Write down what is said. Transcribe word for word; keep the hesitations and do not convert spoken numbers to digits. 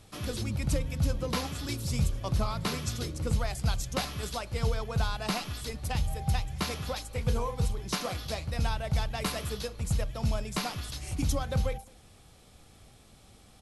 Cause we can take it to the loose leaf sheets or concrete streets. Cause rats not strapped, it's like they wear without a hat. Syntax, attacks, hit cracks, David Horowitz wouldn't strike back. Then I got nice, accidentally stepped on money's nights. He tried to break